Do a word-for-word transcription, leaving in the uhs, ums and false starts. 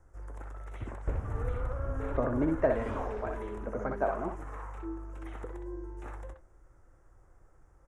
Tormenta de arena. Bueno, lo que faltaba, ¿no?